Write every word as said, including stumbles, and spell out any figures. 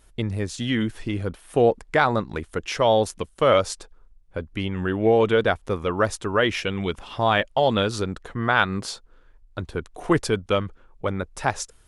In his youth he had fought gallantly for Charles the First, had been rewarded after the Restoration with high honours and commands, and had quitted them when the test